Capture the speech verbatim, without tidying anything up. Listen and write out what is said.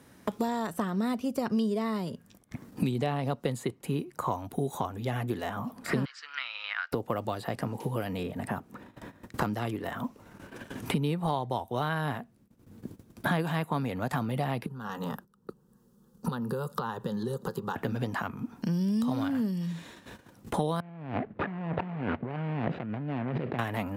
ว่าสามารถที่จะมีได้มีได้ครับเป็นสิทธิของผู้ขออนุญาตอยู่แล้วซึ่งซึ่งในตัวพรบใช้คำว่าคู่กรณีนะครับทำได้อยู่แล้วทีนี้พอบอกว่าให้ให้ความเห็นว่าทำไม่ได้ขึ้นมาเนี่ยมันก็กลายเป็นเลือกปฏิบัติโดยไม่เป็นธรรมเข้ามาเพราะว่าถ้าถ้าหากว่าสำนักงานราชการแห่ง